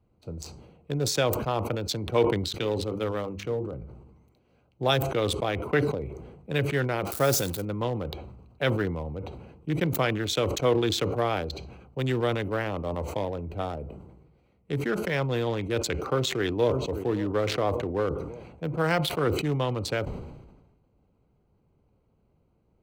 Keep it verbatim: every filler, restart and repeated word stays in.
in the self-confidence and coping skills of their own children. Life goes by quickly, and if you're not present in the moment, every moment, you can find yourself totally surprised when you run aground on a falling tide. If your family only gets a cursory look before you rush off to work, and perhaps for a few moments after,